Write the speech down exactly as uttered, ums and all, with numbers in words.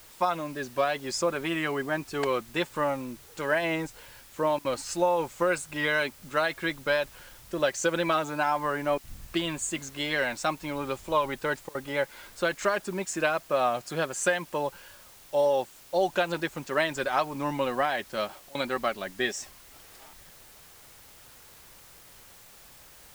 fun on this bike. You saw the video, we went to uh, different terrains, from a slow first gear, dry creek bed, to like seventy miles an hour, you know, being sixth gear, and something a little flow with third, fourth gear. So I tried to mix it up uh, to have a sample of all kinds of different terrains that I would normally ride uh, on a dirt bike like this.